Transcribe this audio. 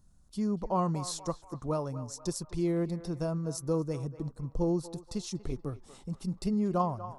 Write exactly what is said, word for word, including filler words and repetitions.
Cube armies struck the dwellings, disappeared into them as though they had been composed of tissue paper, and continued on.